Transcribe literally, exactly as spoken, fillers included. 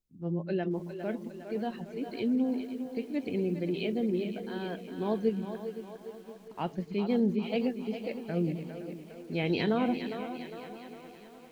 بم- لما فكرت في كده حسيت انه فكرة ان البني ادم يبقى ناضج عاطفيا دي حاجة بتفرق قوي. يعني انا اعرف